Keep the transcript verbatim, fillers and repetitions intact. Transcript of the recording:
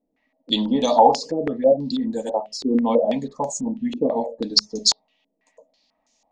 In jeder Ausgabe werden die in der Redaktion neu eingetroffenen Bücher aufgelistet.